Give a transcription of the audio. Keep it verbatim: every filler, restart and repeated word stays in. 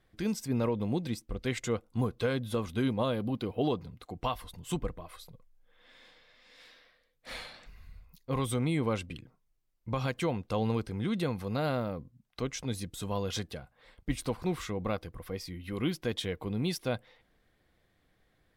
В дитинстві народну мудрість про те, що митець завжди має бути голодним, таку пафосну, суперпафосну. Розумію ваш біль. Багатьом талановитим людям вона точно зіпсувала життя, підштовхнувши обрати професію юриста чи економіста.